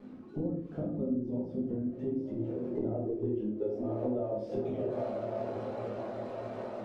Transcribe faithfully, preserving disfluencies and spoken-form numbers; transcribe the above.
Pork cutlet is also very tasty, but not religion does not allow sick.